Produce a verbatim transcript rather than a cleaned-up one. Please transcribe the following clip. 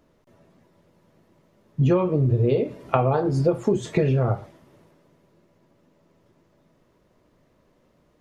Jo vindré abans de fosquejar.